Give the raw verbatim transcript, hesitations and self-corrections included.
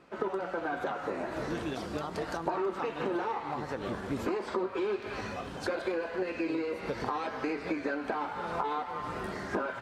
जुमला करना चाहते हैं और उसके खिलाफ देश को एक करके रखने के लिए आज देश की जनता आप